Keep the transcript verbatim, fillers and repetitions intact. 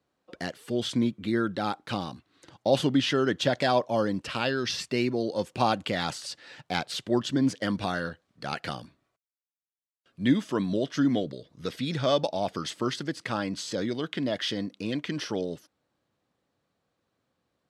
at full sneak gear dot com. Also be sure to check out our entire stable of podcasts at sportsmans empire dot com. New from Moultrie Mobile, the Feed Hub offers first-of-its-kind cellular connection and control